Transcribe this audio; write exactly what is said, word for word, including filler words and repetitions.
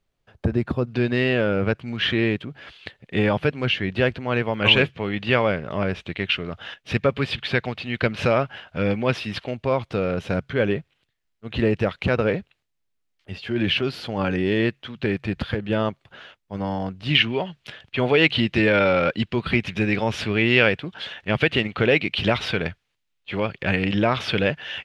T'as des crottes de nez, euh, va te moucher et tout. Et en fait, moi, je suis directement allé voir ma Ah ouais. chef pour lui dire, ouais, ouais, c'était quelque chose, hein. C'est pas possible que ça continue comme ça. Euh, moi, s'il se comporte, euh, ça a pu aller. Donc, il a été recadré. Et si tu veux, les choses sont allées, tout a été très bien pendant dix jours. Puis on voyait qu'il était euh, hypocrite, il faisait des grands sourires et tout. Et en fait, il y a une collègue qui l'harcelait. Tu vois, elle- il la harcelait.